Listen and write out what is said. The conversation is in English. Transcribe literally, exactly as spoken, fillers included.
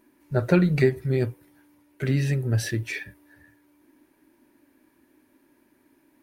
Natalie gave me a pleasing message.